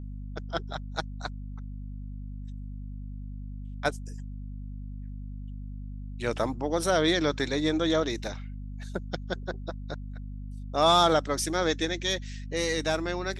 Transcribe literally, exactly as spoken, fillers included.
Ah, yo tampoco sabía, lo estoy leyendo ya ahorita. Ah, la próxima vez tiene que eh, darme una